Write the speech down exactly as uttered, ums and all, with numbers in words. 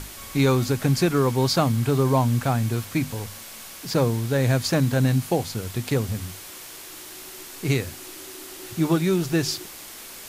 He owes a considerable sum to the wrong kind of people, so they have sent an enforcer to kill him. Here, you will use this